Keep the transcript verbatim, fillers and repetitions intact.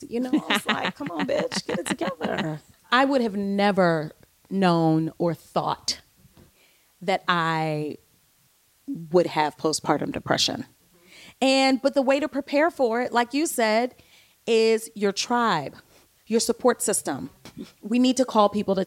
You know, I was like, come on, bitch, get it together. I would have never known or thought that I would have postpartum depression. And, but the way to prepare for it, like you said, is your tribe, your support system. We need to call people to